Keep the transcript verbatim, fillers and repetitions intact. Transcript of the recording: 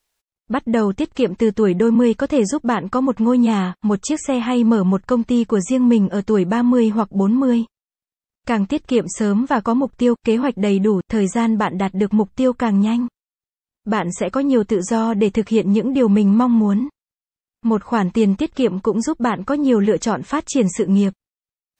Bắt đầu tiết kiệm từ tuổi đôi mươi có thể giúp bạn có một ngôi nhà, một chiếc xe hay mở một công ty của riêng mình ở tuổi ba mươi hoặc bốn mươi. Càng tiết kiệm sớm và có mục tiêu, kế hoạch đầy đủ, thời gian bạn đạt được mục tiêu càng nhanh. Bạn sẽ có nhiều tự do để thực hiện những điều mình mong muốn. Một khoản tiền tiết kiệm cũng giúp bạn có nhiều lựa chọn phát triển sự nghiệp.